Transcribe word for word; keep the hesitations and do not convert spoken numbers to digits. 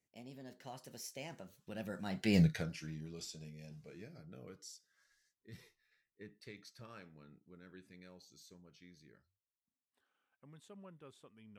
and even a cost of a stamp of whatever it might be in the country you're listening in. But yeah, no, it's it, it takes time when when everything else is so much easier. And when someone does something